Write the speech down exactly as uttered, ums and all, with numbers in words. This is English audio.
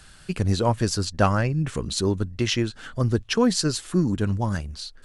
and his officers dined from silver dishes on the choicest food and wines.